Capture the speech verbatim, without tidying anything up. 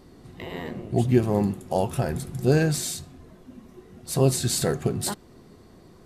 And we'll give them all kinds of this. So let's just start putting